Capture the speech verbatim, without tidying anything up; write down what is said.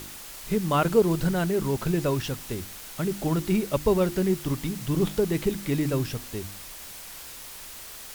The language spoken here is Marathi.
हे मार्गरोधनाने रोखले जाऊ शकते आणि कोणतीही अपवर्तनी त्रुटी दुरुस्त देखील केली जाऊ शकते.